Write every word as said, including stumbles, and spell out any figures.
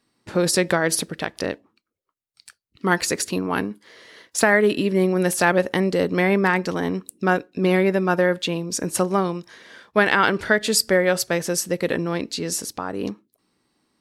posted guards to protect it. Mark sixteen one. Saturday evening, when the Sabbath ended, Mary Magdalene, Ma- Mary the mother of James, and Salome went out and purchased burial spices so they could anoint Jesus' body.